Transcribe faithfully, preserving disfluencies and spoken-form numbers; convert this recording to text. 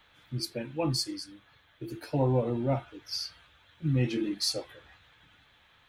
He spent one season with the Colorado Rapids in Major League Soccer.